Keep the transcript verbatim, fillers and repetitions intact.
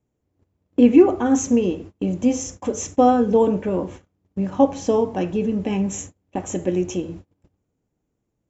If you ask me if this could spur loan growth, we hope so by giving banks flexibility.